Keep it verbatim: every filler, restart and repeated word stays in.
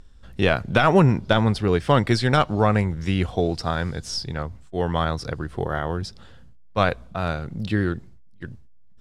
Yeah, that one that one's really fun because you're not running the whole time. It's, you know, four miles every four hours, but uh, you're you're